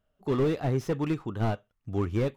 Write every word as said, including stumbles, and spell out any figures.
কলৈ আহিছে বুলি সোধাত বুঢ়ীয়ে